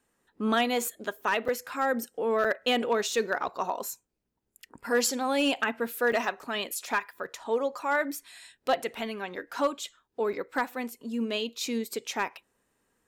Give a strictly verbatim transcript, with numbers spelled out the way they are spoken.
minus the fibrous carbs or and or sugar alcohols. Personally, I prefer to have clients track for total carbs, but depending on your coach or your preference, you may choose to track